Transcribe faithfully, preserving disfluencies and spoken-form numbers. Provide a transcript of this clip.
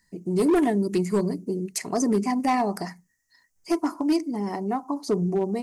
Nếu mà là người bình thường ấy, mình chẳng bao giờ mình tham gia vào cả. Thế mà không biết là nó có dùng bùa mê